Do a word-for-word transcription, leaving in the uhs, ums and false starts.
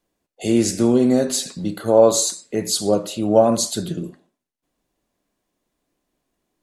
He's doing it because it's what he wants to do.